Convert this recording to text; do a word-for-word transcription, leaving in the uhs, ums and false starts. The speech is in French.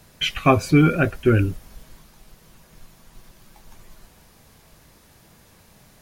Straße actuelle.